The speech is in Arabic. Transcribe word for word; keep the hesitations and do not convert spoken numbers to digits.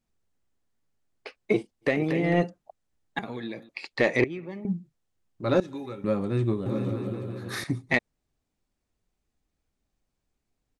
التانية اقول لك تقريبا. بلاش جوجل بقى، بلاش جوجل.